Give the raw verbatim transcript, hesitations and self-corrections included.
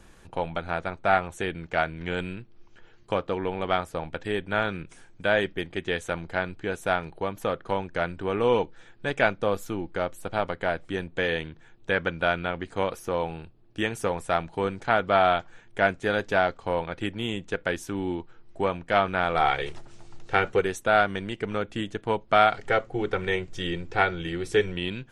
ของปัญหาต่างๆเช่นการเงินข้อตกลงระหว่างสองประเทศนั้นได้เป็นกระแสสำคัญเพื่อสร้างความสอดคล้องกันทั่วโลกในการต่อสู้กับสภาพอากาศเปลี่ยนแปลงแต่บรรดานักวิเคราะห์ทรงเพียง สองถึงสาม คนคาดว่าการเจรจาของอาทิตย์นี้จะไปสู่ความก้าวหน้าหลายท่านโปเดสตาแม้นมีกำหนดที่จะพบปะกับคู่ตำแหน่งจีนท่านหลิวเซินหมิน